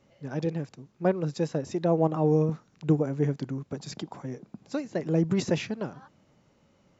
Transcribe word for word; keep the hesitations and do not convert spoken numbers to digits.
ya I didn't have to. Mine was just like sit down one hour do whatever you have to do but just keep quiet so it's like library session lah